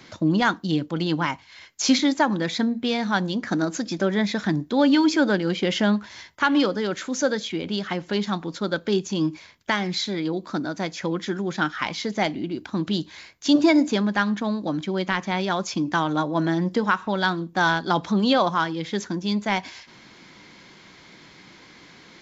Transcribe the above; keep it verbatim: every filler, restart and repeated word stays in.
同样也不例外。其实在我们的身边哈，您可能自己都认识很多优秀的留学生，他们有的有出色的学历，还有非常不错的背景，但是有可能在求职路上还是在屡屡碰壁。今天的节目当中，我们就为大家邀请到了我们对话后浪的老朋友哈，也是曾经在